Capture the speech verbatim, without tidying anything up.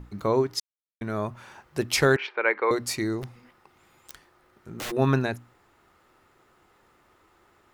go to, you know, the church that I go to, the woman that